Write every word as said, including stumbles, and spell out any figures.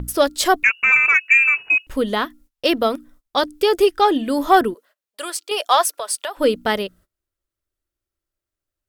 ସ୍ୱଚ୍ଛ, ଫୁଲା ଏବଂ ଅତ୍ୟଧିକ ଲୁହରୁ ଦୃଷ୍ଟି ଅସ୍ପଷ୍ଟ ହୋଇପାରେ।